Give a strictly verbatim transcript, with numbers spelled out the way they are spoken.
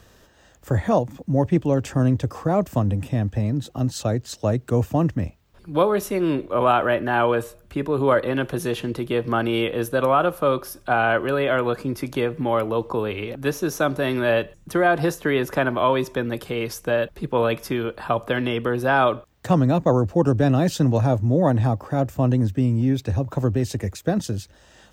For help, more people are turning to crowdfunding campaigns on sites like GoFundMe. What we're seeing a lot right now with people who are in a position to give money is that a lot of folks uh, really are looking to give more locally. This is something that throughout history has kind of always been the case, that people like to help their neighbors out. Coming up, our reporter Ben Eisen will have more on how crowdfunding is being used to help cover basic expenses.